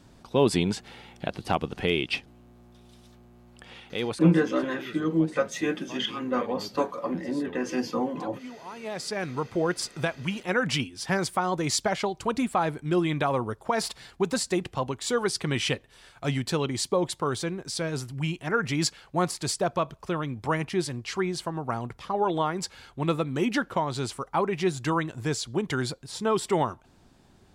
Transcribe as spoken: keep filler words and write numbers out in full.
closings at the top of the page. Unter seiner Führung platzierte sich Honda Rostock am Ende der Saison auf. W I S N reports that We Energies has filed a special twenty-five million dollars request with the State Public Service Commission. A utility spokesperson says We Energies wants to step up clearing branches and trees from around power lines, one of the major causes for outages during this winter's snowstorm.